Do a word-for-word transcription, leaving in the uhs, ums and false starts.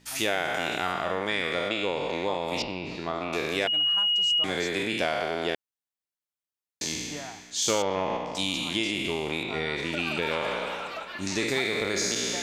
Fia Romeo da Bigoti, Wolfsman, Meredita, sono gli editori eh, di Libero. Il decreto